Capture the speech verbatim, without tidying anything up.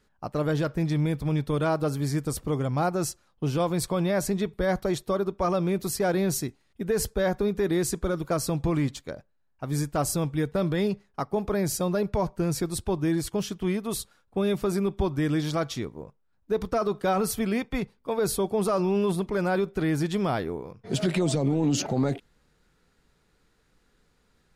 Através de atendimento monitorado às visitas programadas, os jovens conhecem de perto a história do parlamento cearense e despertam interesse pela educação política. A visitação amplia também a compreensão da importância dos poderes constituídos, com ênfase no poder legislativo. Deputado Carlos Felipe conversou com os alunos no plenário treze de maio. Eu expliquei aos alunos como é que